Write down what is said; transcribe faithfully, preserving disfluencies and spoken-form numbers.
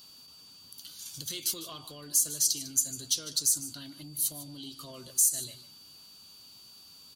The faithful are called Celestians, and the church is sometimes informally called Cele.